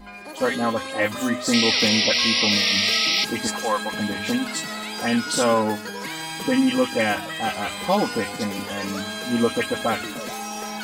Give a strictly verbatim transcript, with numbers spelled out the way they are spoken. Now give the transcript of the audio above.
right now, like every single thing that people need is in horrible conditions. And so then you look at, at, at politics and, and you look at the fact that